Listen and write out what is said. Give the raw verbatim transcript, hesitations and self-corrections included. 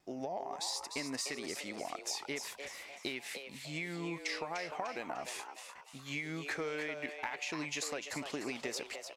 lost in the city if you want. If if you try hard enough, you could actually just like completely disappear.